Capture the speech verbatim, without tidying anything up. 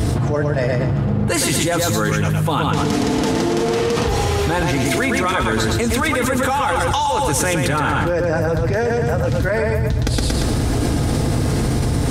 Coordinate. This is Jeff's version of fun. Managing three drivers in three different cars all at the same time. Good, that looked good, that looked great.